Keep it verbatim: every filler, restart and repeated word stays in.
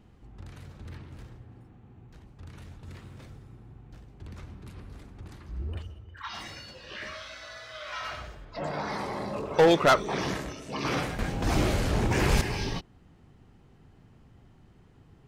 Oh crap.